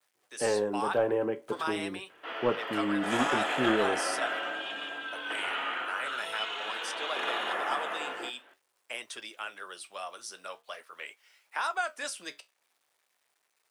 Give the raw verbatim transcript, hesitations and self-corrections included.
and the dynamic between what the new Imperial to the under as well, but this is a no play for me. How about this one? The